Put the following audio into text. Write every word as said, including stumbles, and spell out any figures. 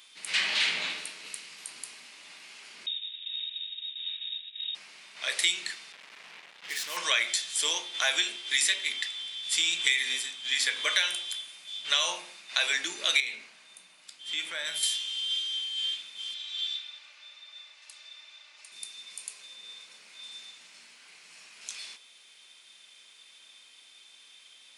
I think it's not right, so I will reset it. See, here is reset button. Now I will do again. See friends.